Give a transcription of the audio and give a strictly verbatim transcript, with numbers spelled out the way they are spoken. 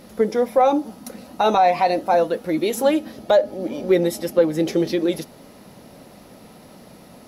printer from. Um, I hadn't filed it previously, but when this display was intermittently just